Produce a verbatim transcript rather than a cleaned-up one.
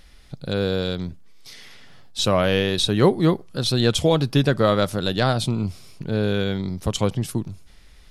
Øh, så, øh, så jo, jo, altså jeg tror, det er det, der gør i hvert fald, at jeg er sådan øh, fortrøstningsfuld.